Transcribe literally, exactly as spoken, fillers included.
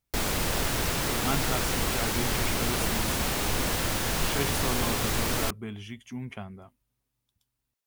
من تحصیل کرده کشور سوئیس. شش سال آزادانه در بلژیک جون کندم.